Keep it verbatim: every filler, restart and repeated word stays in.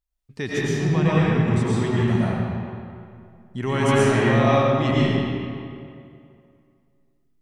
그때 중후반의 모습입니다. 일월 사일과 일 일